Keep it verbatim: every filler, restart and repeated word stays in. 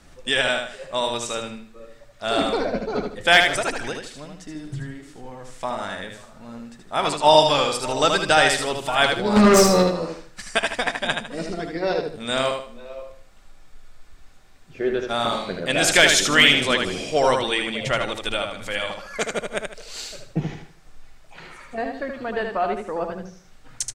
Yeah, all of a sudden. Um, in fact, was that a glitch? One, two, three, four, five. One, two. I was almost at eleven dice, rolled five ones. That's not good. No. Um, and this guy screams like horribly when you try to lift it up and fail. Can I search my dead body for weapons?